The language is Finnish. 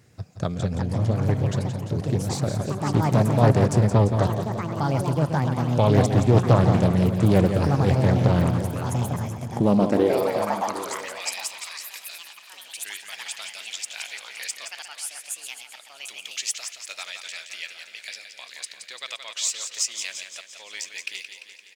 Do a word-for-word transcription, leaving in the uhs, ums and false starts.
tämmöisen huumausainerikoksen tutkinnassa. Ja sitten Malteetsin kautta paljastui jotain, paljastui jotain, mitä me ei tiedetä, ehkä jotain kuvamateriaalia. Tätä me ei tosiaan tiedä, mikä se paljastui. Joka tapauksessa se johti siihen, että poliisi teki